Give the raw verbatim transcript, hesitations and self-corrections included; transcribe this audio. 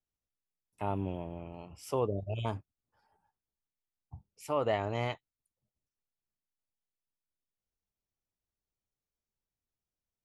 あ、もう、そうだよね。そうだよね。